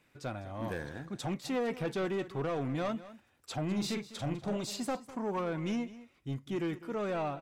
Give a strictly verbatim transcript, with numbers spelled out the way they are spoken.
잖아요. 네. 그럼 정치의 계절이 돌아오면 정식 정통 시사 프로그램이 인기를 끌어야